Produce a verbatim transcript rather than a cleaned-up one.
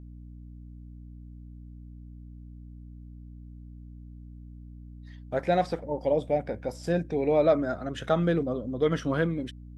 هتلاقي نفسك اه خلاص بقى ك- كسلت، واللي هو لا، ما- انا مش هكمل، والموضوع مش مهم، مش